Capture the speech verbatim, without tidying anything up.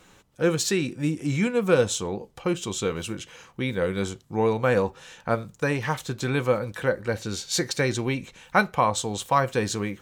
oversee the Universal Postal Service, which we know as Royal Mail, and they have to deliver and collect letters six days a week and parcels five days a week